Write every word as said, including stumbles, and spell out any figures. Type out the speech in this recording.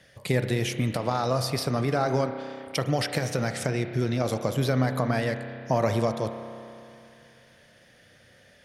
a kérdés, mint a válasz, hiszen a világon csak most kezdenek felépülni azok az üzemek, amelyek arra hivatott,